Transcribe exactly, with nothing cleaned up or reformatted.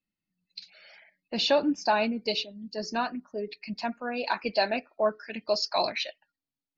The Schottenstein edition does not include contemporary academic or critical scholarship.